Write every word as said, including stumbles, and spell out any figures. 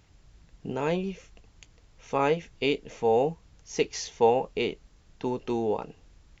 nine five eight four six four eight two two one